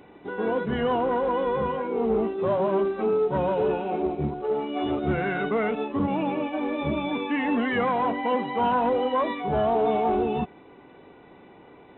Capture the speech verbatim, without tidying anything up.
Поздал